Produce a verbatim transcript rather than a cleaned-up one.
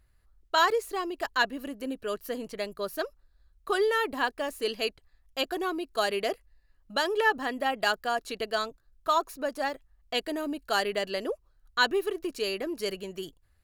పారిశ్రామిక అభివృద్ధిని ప్రోత్సహించడం కోసం Khulna Dhaka Sylhet economic corridor, బంగ్లాబంధ Dhaka Chittagong Cox Bazar economic కారిడార్లను అభివృద్ధి చేయడం జరిగింది.